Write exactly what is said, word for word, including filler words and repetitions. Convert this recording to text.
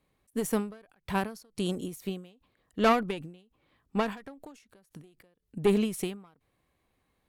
دسمبر اٹھارہ سو تین عیسوی میں لارڈ بیگ نے مرہٹوں کو شکست دے کر دہلی سے مار